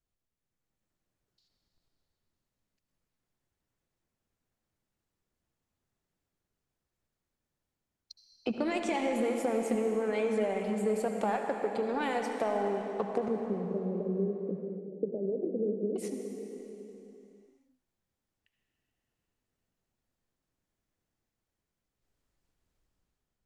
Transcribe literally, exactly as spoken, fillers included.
E como é que é a residência no Sírio-Libanês? É residência paga? Porque não é hospital é público. Você pagou pra fazer isso?